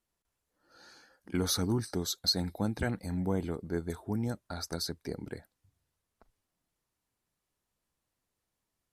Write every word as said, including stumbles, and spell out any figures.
Los adultos se encuentran en vuelo desde junio hasta septiembre.